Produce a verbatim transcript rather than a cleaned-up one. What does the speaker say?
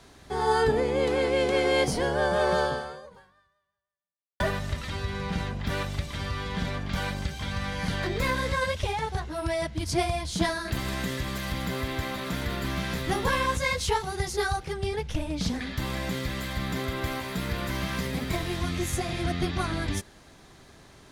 The world's in trouble, there's no communication, and everyone can say what they want.